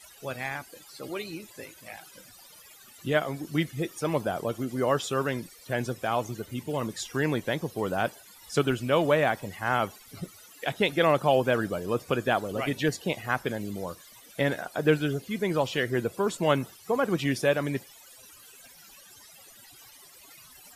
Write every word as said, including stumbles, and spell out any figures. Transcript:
what happened. So what do you think happened? Yeah, we've hit some of that. Like we, we are serving tens of thousands of people, and I'm extremely thankful for that. So there's no way I can have, I can't get on a call with everybody. Let's put it that way. Like right. It just can't happen anymore. And uh, there's, there's a few things I'll share here. The first one, going back to what you said, I mean, if,